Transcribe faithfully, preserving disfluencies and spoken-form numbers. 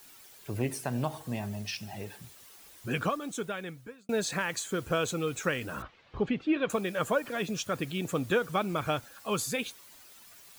Du willst dann noch mehr Menschen helfen. Willkommen zu deinem Business Hacks für Personal Trainer. Profitiere von den erfolgreichen Strategien von Dirk Wannmacher aus sechzig...